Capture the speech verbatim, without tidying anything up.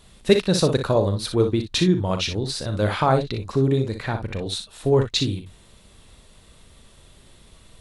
Thickness of the columns will be two modules and their height including the capitals fourteen.